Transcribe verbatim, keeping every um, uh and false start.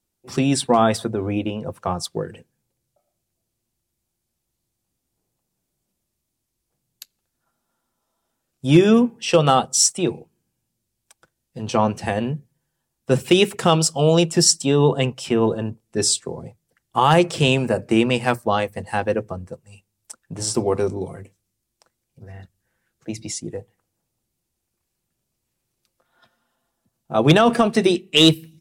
Please rise for the reading of God's word. You shall not steal. In John ten, the thief comes only to steal and kill and destroy. I came that they may have life and have it abundantly. This is the word of the Lord. Amen. Please be seated. Uh, we now come to the eighth